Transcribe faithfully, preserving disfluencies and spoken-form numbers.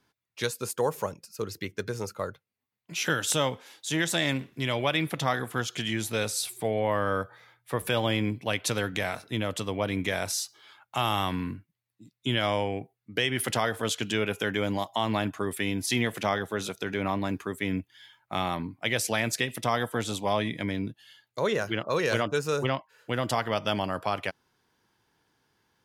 just the storefront, so to speak, the business card. Sure. So, so you're saying, you know, wedding photographers could use this for fulfilling, like, to their guests, you know, to the wedding guests. Um, you know, baby photographers could do it if they're doing lo- online proofing. Senior photographers if they're doing online proofing. Um, I guess landscape photographers as well. I mean, oh yeah, we don't, oh yeah. We don't, a- we don't, we don't talk about them on our podcast.